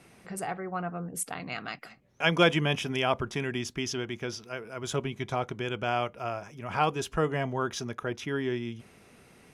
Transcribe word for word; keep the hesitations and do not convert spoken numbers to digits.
because every one of them is dynamic. I'm glad you mentioned the opportunities piece of it, because I, I was hoping you could talk a bit about, uh, you know, how this program works and the criteria you